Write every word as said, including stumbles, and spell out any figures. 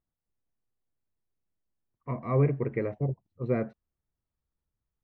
A, a ver, porque las armas, o sea,